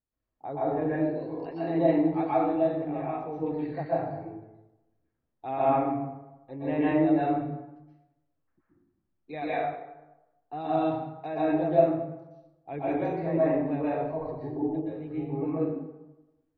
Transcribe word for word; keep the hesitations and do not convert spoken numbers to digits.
عودة and then عودة مع صوت الكسر. Um, and then um, yeah, uh, and um, I recommend where possible that people